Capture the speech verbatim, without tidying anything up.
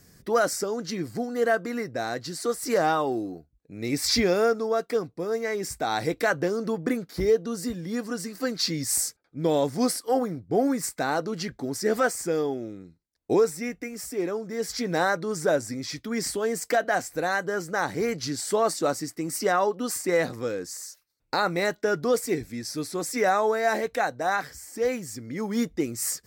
Situação de vulnerabilidade social. Neste ano, a campanha está arrecadando brinquedos e livros infantis, novos ou em bom estado de conservação. Os itens serão destinados às instituições cadastradas na rede socioassistencial do Servas. A meta do serviço social é arrecadar seis mil itens,